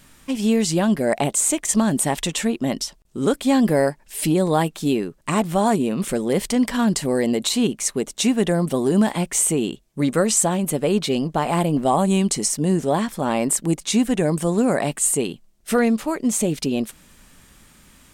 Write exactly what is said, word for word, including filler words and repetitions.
Five years younger at six months after treatment. Look younger, feel like you. Add volume for lift and contour in the cheeks with Juvederm Voluma X C. Reverse signs of aging by adding volume to smooth laugh lines with Juvederm Volure X C. For important safety information.